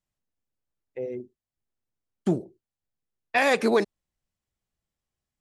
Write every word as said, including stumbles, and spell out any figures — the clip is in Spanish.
Eh, tú. ¡Eh, qué bueno!